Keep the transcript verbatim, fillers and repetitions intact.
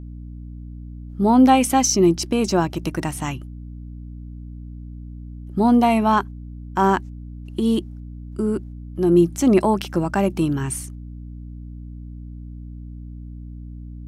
問題冊子のいちページを開けてください。問題は、あ、い、うのみっつに大きく分かれています。